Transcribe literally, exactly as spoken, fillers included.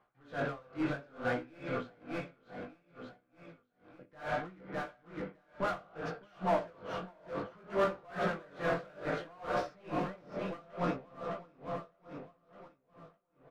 Masyado defensive like eighty percent, eighty percent, eighty percent, eighty percent. Like that's weird, that's weird. Well, it's small, small. Put Jordan Clarkson in the chest, it's small, same, same, twenty-one, twenty-one, twenty-one, twenty-one.